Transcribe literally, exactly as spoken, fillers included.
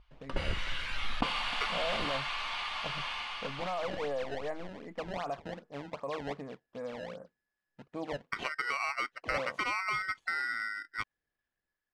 اه والله ربنا يعني يكملوا على خير. يعني انت خلاص دلوقتي بقت اكتوبر.